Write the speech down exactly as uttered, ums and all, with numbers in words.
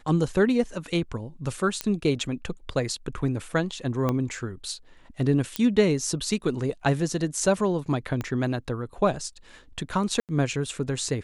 On the thirtieth of April, the first engagement took place between the French and Roman troops, and in a few days subsequently I visited several of my countrymen at their request to concert measures for their safety.